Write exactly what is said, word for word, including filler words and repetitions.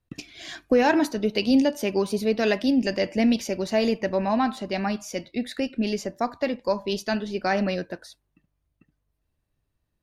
Kui armastad ühte kindlat segu, siis võid olla kindlad, et lemmiksegu säilitab oma omadused ja maitsed, ükskõik millised faktorid kohvi istandusi ka ei mõjutaks.